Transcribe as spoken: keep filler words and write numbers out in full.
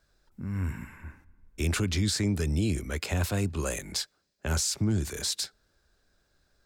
Mm. Introducing the new McCafe Blend, our smoothest,